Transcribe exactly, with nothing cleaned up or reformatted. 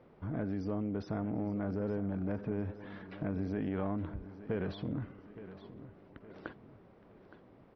عزیزان به سمع و نظر ملت عزیز ایران برسونن.